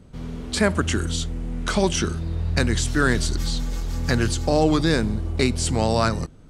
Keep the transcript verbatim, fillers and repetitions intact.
temperatures, culture, and experiences. And it's all within eight small islands.